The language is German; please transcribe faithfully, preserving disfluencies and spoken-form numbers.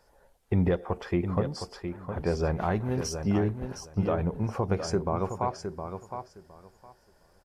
In der Porträtkunst hat er seinen eigenen Stil und eine unverwechselbare Farbe.